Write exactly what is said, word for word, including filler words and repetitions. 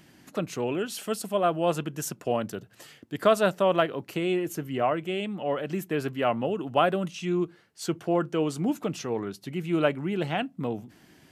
Controllers, first of all, I was a bit disappointed because I thought like, okay, it's a V R game, or at least there's a V R mode. Why don't you support those Move controllers to give you like real hand move?